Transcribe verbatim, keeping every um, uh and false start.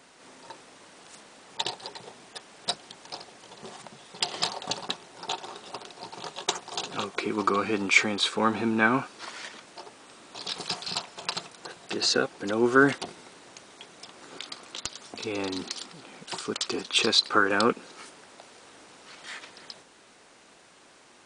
Okay, we'll go ahead and transform him now. This up and over, and flip the chest part out.